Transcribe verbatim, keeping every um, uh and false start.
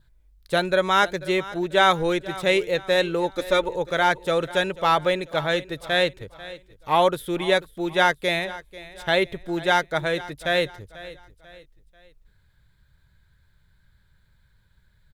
चन्द्रमाक जे पूजा होइत छै एतय लोकसब ओकरा चौरचन पाबनि कहैत छथि आओर सूर्यक पूजाकेँ छठि पूजा कहैत छथि।